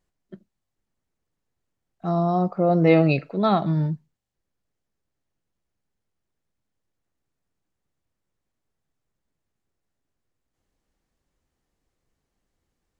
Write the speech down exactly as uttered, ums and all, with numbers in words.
아, 그런 내용이 있구나. 음.